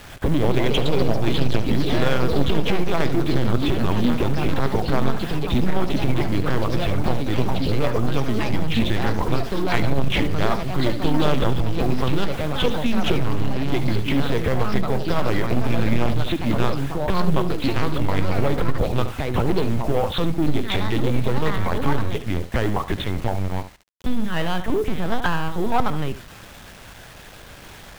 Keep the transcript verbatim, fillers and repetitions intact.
咁而我哋嘅總理莫里遜就表示咧，澳洲嘅專家亦都正係有潛留意緊其他國家啦，點開接種疫苗計劃嘅情況，嚟到確保咧澳洲嘅疫苗注射計劃咧係安全㗎。佢亦都咧有同部分咧率先進行疫苗注射計劃嘅國家，例如奧地利啊、以色列啊、丹麥、捷克同埋挪威等講啦，討論過新冠疫情嘅應對啦，同埋推行疫苗計劃嘅情況㗎。嗯，係啦，咁其實咧誒，好可能嚟。